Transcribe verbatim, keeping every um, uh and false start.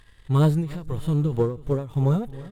মাজনিশা প্ৰচণ্ড বৰফ পৰাৰ সময়ত